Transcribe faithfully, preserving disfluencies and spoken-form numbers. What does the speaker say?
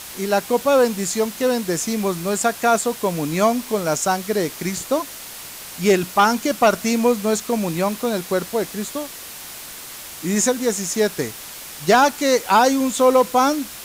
¿Y la copa de bendición que bendecimos no es acaso comunión con la sangre de Cristo? ¿Y el pan que partimos no es comunión con el cuerpo de Cristo? Y dice el diecisiete, ya que hay un solo pan,